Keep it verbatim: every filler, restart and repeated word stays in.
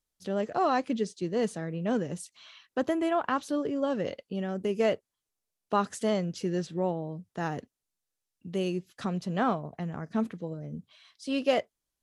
they're like, oh, I could just do this. I already know this. But then they don't absolutely love it. You know, they get boxed into this role that they've come to know and are comfortable in. So you get